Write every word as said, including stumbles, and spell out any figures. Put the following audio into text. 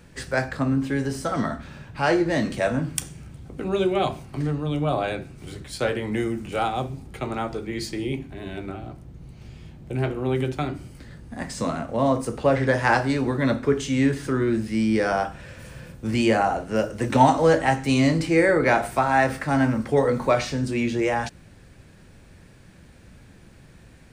Back coming through the summer. How you been, Kevin? I've been really well. I've been really well. I had this exciting new job coming out to D C and uh, been having a really good time. Excellent. Well, it's a pleasure to have you. We're going to put you through the uh, the uh, the the gauntlet at the end here. We got five kind of important questions we usually ask.